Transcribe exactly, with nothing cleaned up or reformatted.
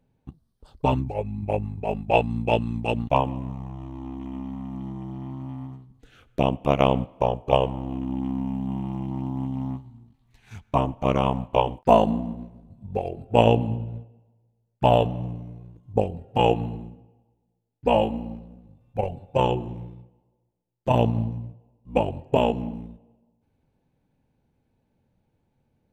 Bum bum bum bum bum bum bum bum. Bum ba-dum bum bum. Bum ba-dum bum bum. Bum bum. Bum bum bum. Bum bum bum. Bum bum bum.